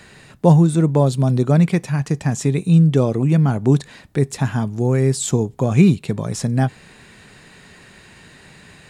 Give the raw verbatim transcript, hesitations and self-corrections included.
با حضور بازماندگانی که تحت تاثیر این داروی مربوط به تهوع صبحگاهی که باعث نقل